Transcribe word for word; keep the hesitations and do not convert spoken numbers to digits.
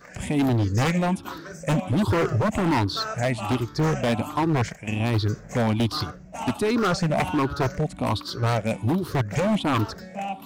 Gemini Nederland en Hugo Watermans. Hij is directeur bij de Anders Reizen Coalitie. De thema's in de afgelopen twee podcasts waren: hoe verduurzaamt